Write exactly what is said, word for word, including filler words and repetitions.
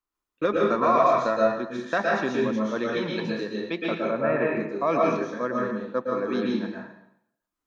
Lõppeva aasta üks tähtsündmus oli kindlasti pikalt planeeritud haldusreformi lõpuleviimine.